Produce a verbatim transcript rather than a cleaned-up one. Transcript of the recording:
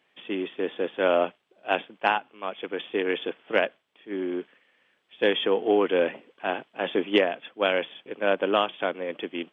sees this as a as that much of a serious a threat to social order uh, as of yet, whereas in, uh, the last time they intervened